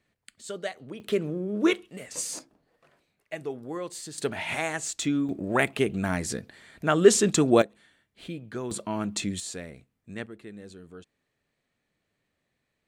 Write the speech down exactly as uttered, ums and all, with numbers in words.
so that we can witness. And the world system has to recognize it. Now listen to what he goes on to say. Nebuchadnezzar, verse